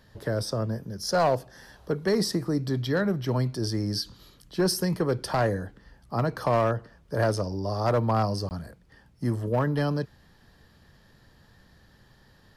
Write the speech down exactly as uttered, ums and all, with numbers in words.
podcasts on it in itself. But basically, degenerative joint disease, just think of a tire on a car that has a lot of miles on it. You've worn down the